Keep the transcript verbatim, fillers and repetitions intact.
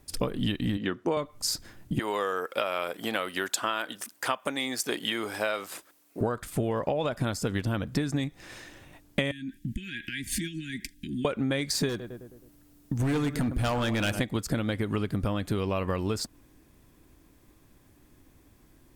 your, your books, your uh, you know your time, companies that you have worked for, all that kind of stuff. Your time at Disney, and but I feel like what makes it really compelling, and I think what's going to make it really compelling to a lot of our listeners.